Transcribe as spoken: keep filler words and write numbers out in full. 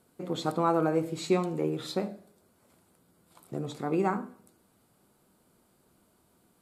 pues ha tomado la decisión de irse de nuestra vida.